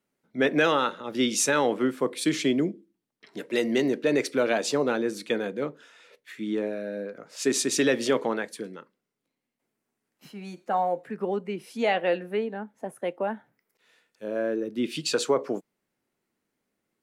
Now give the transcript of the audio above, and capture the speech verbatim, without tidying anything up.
Maintenant, en, en vieillissant, on veut focusser chez nous. Il y a plein de mines, il y a plein d'explorations dans l'Est du Canada. Puis, euh, c'est, c'est, c'est la vision qu'on a actuellement. Puis, ton plus gros défi à relever, là, ça serait quoi? Euh, le défi que ce soit pour